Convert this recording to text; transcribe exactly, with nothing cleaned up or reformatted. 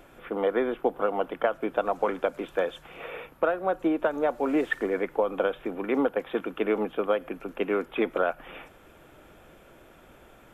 Εφημερίδες που πραγματικά του ήταν απόλυτα πιστές. Πράγματι ήταν μια πολύ σκληρή κόντρα στη Βουλή μεταξύ του κυρίου Μητσοτάκη και του κυρίου Τσίπρα.